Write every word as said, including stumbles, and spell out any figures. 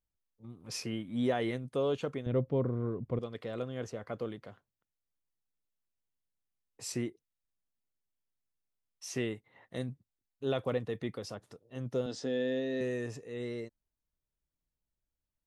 Mm, sí, y ahí en todo Chapinero por, por donde queda la Universidad Católica. Sí, sí, en la cuarenta y pico, exacto. Entonces, eh,